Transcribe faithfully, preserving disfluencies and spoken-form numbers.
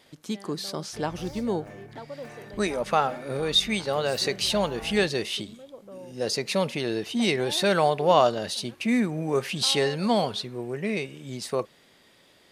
Politique au sens large du mot. Oui, enfin, je suis dans la section de philosophie. La section de philosophie est le seul endroit à l'Institut où officiellement, si vous voulez, il soit